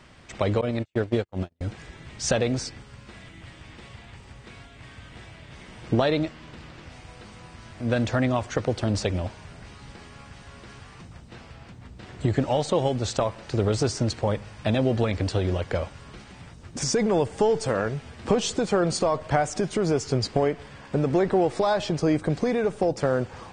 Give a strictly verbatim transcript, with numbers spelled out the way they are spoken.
by going into your vehicle menu, settings, lighting, then turning off triple turn signal. You can also hold the stalk to the resistance point and it will blink until you let go. To signal a full turn, push the turn stalk past its resistance point and the blinker will flash until you've completed a full turn